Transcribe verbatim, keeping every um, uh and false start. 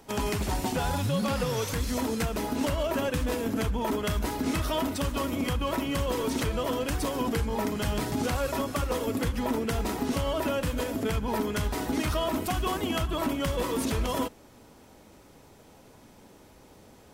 درد و بلا جیونم مادر مهربونم میخوام تا دنیا دنیاست کنار تو بمونم درد و بلا جیونم مادر مهربونم میخوام تا دنیا دنیاست کنار